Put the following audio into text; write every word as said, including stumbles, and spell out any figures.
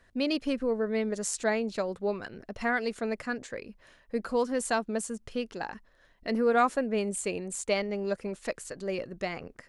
Many people remembered a strange old woman, apparently from the country, who called herself Missus Pegler, and who had often been seen standing looking fixedly at the bank.